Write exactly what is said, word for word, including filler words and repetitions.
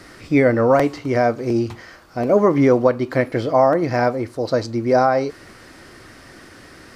Here on the right, you have a an overview of what the connectors are. You have a full-size D V I,